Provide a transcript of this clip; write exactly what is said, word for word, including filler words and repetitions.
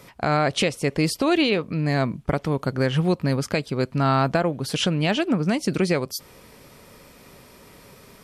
части этой истории, про то, когда животное выскакивает на дорогу совершенно неожиданно. Вы знаете, друзья, вот